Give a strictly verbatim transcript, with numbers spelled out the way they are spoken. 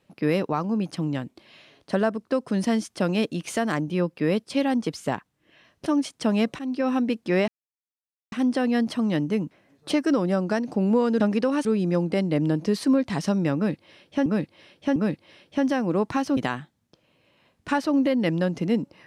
교회 왕우미 청년, 전라북도 군산시청의 익산 안디옥교회 최란 집사, 평시청의 판교 한빛교회 한정현 청년 등 최근 오 년간 공무원으로 경기도 화수로 임용된 랩넌트 이십오 명을 현, 현을 현장으로 파송합니다. 파송된 랩넌트는